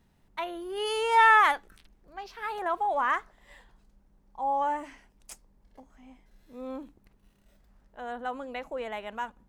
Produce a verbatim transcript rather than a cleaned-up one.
ไอ้เหี้ยไม่ใช่แล้วเปล่าวะโอ้ยโอเคอืมเออแล้วมึงได้คุยอะไรกันบ้าง